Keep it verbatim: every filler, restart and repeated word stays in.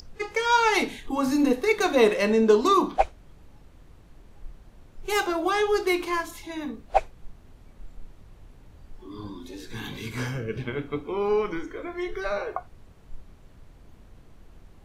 The guy who was in the thick of it and in the loop. Yeah, but why would they cast him? Ooh, this is gonna be good. Ooh, this is gonna be good.